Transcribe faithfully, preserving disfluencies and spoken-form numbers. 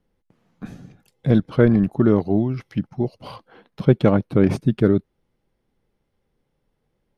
Elles prennent une couleur rouge puis pourpre très caractéristique à l'automne.